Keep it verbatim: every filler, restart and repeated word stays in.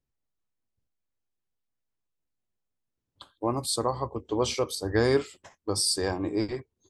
وانا بصراحة كنت بشرب سجاير، بس يعني ايه،